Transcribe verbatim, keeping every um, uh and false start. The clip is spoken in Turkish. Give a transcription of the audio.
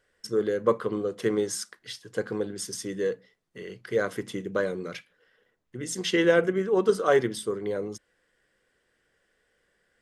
Böyle bakımlı, temiz, işte takım elbisesiydi, e, kıyafetiydi bayanlar. Bizim şeylerde bir o da ayrı bir sorun yalnız.